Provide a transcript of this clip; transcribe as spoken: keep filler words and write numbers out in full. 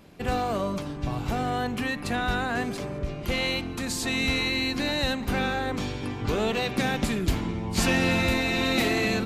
A hundred times, hate to see them cry, but I've got to say.